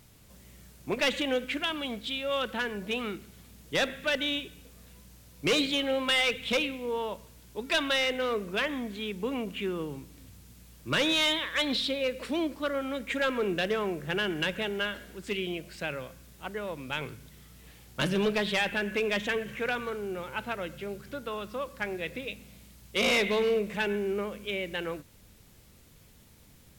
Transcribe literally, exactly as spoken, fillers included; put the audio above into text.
昔のキュラムンチオタンティン、やっぱり明治の前慶応岡前の元治文久万延安政君頃のキュラムンダリョンかななかな移りにくさろあれをまんまず昔アタンティンがシャンキュラムンのアタロチュンクとどうぞ考えて英語間の英だの